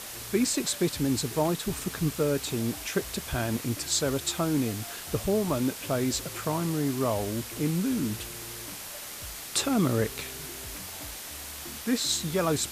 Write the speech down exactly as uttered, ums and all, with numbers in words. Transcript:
B six vitamins are vital for converting tryptophan into serotonin, the hormone that plays a primary role in mood. Turmeric. This yellow